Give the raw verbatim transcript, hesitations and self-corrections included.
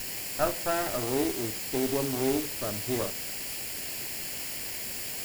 How far away is Stadium Way from here?